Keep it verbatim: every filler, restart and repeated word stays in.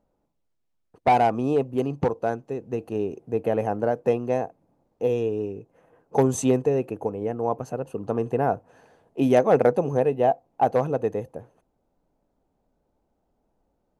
Para mí es bien importante de que, de que Alejandra tenga eh, consciente de que con ella no va a pasar absolutamente nada. Y ya con el resto de mujeres ya a todas las detesta.